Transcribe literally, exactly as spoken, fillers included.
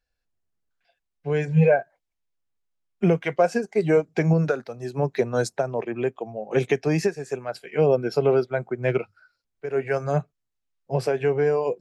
Pues mira, lo que pasa es que yo tengo un daltonismo que no es tan horrible como el que tú dices es el más feo, donde solo ves blanco y negro, pero yo no. O sea, yo veo